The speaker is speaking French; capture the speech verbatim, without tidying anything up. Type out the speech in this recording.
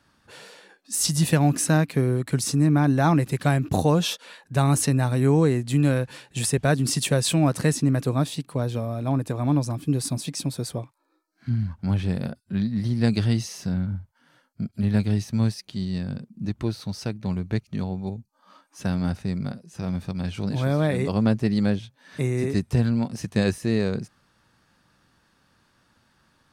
si différent que ça que, que le cinéma. Là, on était quand même proche d'un scénario et d'une, je sais pas, d'une situation très cinématographique, quoi. Genre, là, on était vraiment dans un film de science-fiction ce soir. Mmh. Moi, j'ai Lila Grace, euh, Lila Grace Moss qui euh, dépose son sac dans le bec du robot. Ça m'a fait, ma, ça va me faire ma journée. Ouais, je ouais, et... remater l'image. Et... C'était tellement, c'était assez. Euh...